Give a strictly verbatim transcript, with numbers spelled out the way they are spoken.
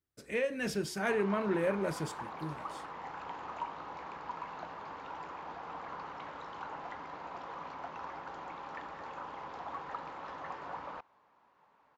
Es necesario, hermano, leer las Escrituras.